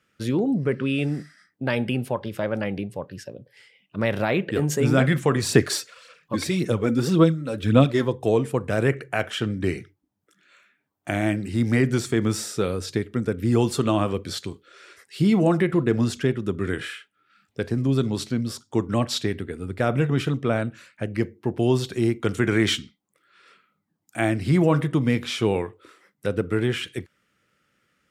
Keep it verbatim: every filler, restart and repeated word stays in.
assume between nineteen forty-five and nineteen forty-seven. Am I right yeah, in saying this is nineteen forty-six. Okay. You see, uh, when this is when uh, Jinnah gave a call for Direct Action Day. And he made this famous uh, statement that we also now have a pistol. He wanted to demonstrate to the British that Hindus and Muslims could not stay together. The Cabinet Mission Plan had give, proposed a confederation. And he wanted to make sure that the British